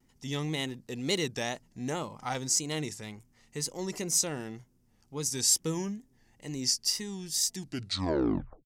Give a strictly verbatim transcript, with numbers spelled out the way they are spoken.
The young man admitted that, no, I haven't seen anything. His only concern was this spoon and these two stupid jokes.